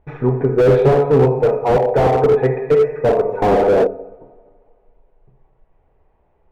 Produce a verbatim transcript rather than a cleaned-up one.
Fluggesellschaften muss das Aufgabegepäck extra bezahlt werden.